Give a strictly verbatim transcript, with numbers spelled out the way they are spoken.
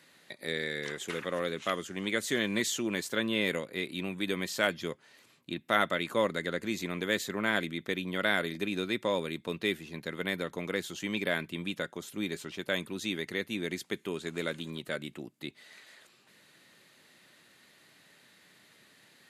eh, sulle parole del Papa sull'immigrazione, nessuno è straniero, e in un videomessaggio il Papa ricorda che la crisi non deve essere un alibi per ignorare il grido dei poveri. Il Pontefice, intervenendo al Congresso sui migranti, invita a costruire società inclusive, creative e rispettose della dignità di tutti.